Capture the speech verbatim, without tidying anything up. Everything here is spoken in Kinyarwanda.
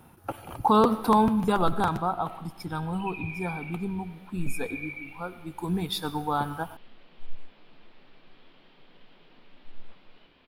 Col Tom Byabagamba akurikiranyweho ibyaha birimo gukwiza ibihuha bigomesha rubanda